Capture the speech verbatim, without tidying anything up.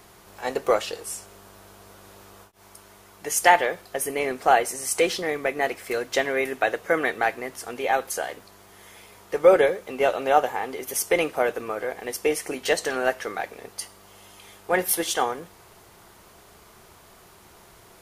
and the brushes. The stator, as the name implies, is a stationary magnetic field generated by the permanent magnets on the outside. The rotor, in the, on the other hand, is the spinning part of the motor and is basically just an electromagnet. When it's switched on,